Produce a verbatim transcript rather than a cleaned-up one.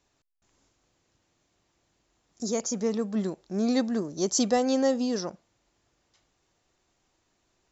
я тебя люблю не люблю я тебя ненавижу